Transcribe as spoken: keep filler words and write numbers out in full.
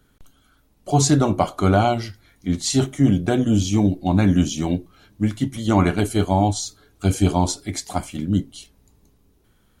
Procédant par collage, il circule d'allusion en allusion, multipliant les références, références extra-filmiques.